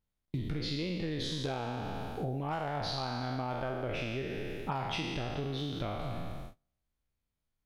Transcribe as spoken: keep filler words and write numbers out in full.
Il presidente del Sudan, Omar Hassan Ahmad al-Bashir, ha accettato il risultato.